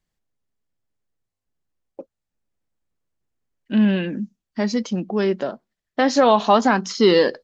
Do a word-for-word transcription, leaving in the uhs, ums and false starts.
嗯，还是挺贵的。但是我好想去